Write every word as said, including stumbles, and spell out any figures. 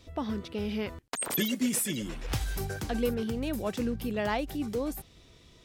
पहुंच गए हैं। बी बी सी अगले महीने वाटरलू की लड़ाई की दो